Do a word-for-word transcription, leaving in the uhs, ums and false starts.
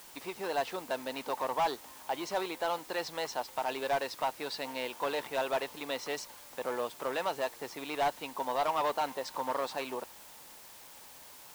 Edificio de la Xunta en Benito Corval. Allí se habilitaron tres mesas para liberar espacios en el Colegio Álvarez Limeses, pero los problemas de accesibilidad incomodaron a votantes como Rosa y Lourdes.